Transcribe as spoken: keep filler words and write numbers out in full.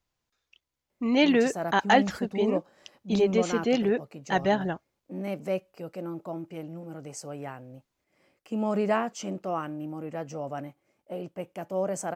Né le à Alt-Ruppin, il est décédé le à Berlin. Né vecchio che non compie il numero dei suoi anni. Chi morirà cento anni morirà giovane e il peccatore sarà